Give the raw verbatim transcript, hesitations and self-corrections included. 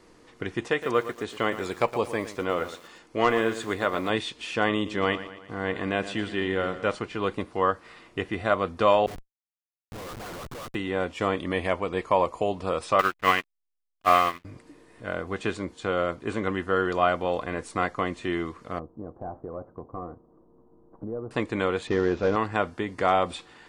But if you take a look at this joint, there's a couple of things to notice. One is we have a nice shiny joint, all right, and that's usually uh, that's what you're looking for. If you have a dull the uh, joint, you may have what they call a cold uh, solder joint, um, uh, which isn't uh, isn't going to be very reliable, and it's not going to uh, you know, pass the electrical current. And the other thing to notice here is I don't have big gobs